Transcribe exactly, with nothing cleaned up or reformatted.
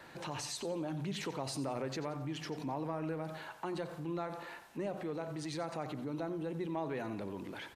Tahsisli olmayan birçok aslında aracı var, birçok mal varlığı var. Ancak bunlar ne yapıyorlar? Biz icra takibi gönderme üzere bir mal beyanında bulundular.